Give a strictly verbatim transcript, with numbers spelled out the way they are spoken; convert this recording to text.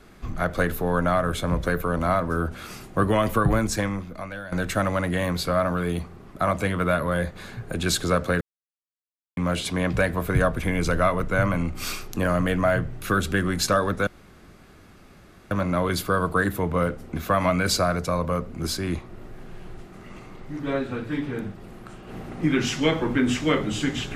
I played for or not, or someone played for or not, we're we're going for a win. Same on their end, they're trying to win a game. So I don't really, I don't think of it that way. Just because I played much to me, I'm thankful for the opportunities I got with them, and you know, I made my first big league start with them, and always forever grateful. But if I'm on this side, it's all about the sea. You guys, I think, had either swept or been swept in six